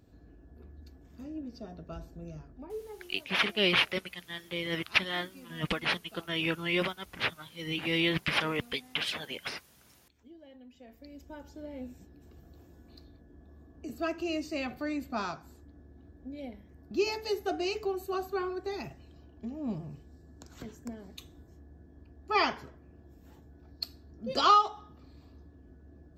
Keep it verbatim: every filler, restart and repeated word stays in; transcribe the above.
Why you be trying to bust me out? Why you never... Y quisiera que visite mi canal de David Salal, donde aparece un icono de Yorno Giovanna, personaje de JoJo's Bizarre Adventures. Adiós. You letting them share freeze pops today? It's my kids sharing freeze pops. Yeah. Yeah, if it's the big ones, what's wrong with that? Mm. It's not. Roger. Yeah. Go.